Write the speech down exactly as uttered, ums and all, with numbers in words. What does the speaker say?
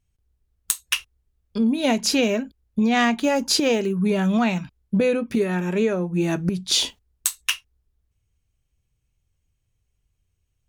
Mia acel nyar ki acel i wi angwen bedo pyeraryo wi abic.